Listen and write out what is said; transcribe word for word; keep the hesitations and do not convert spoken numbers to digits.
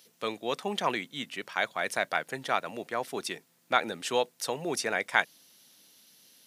本国通胀率一直徘徊在百分之二的目标附近。Magnum 说，从目前来看，